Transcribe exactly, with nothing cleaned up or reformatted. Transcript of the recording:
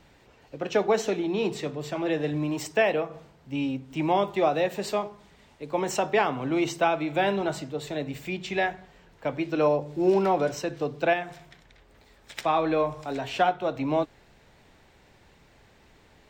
E perciò questo è l'inizio, possiamo dire, del ministero di Timoteo ad Efeso, e come sappiamo lui sta vivendo una situazione difficile. Capitolo uno, versetto tre, Paolo ha lasciato a Timoteo